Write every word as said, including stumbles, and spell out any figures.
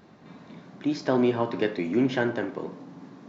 Please Tell Me How to get to Yun Shan Temple